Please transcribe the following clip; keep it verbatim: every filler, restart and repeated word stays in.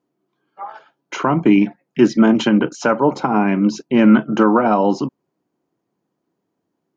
Trumpy is mentioned several times in Durrell's.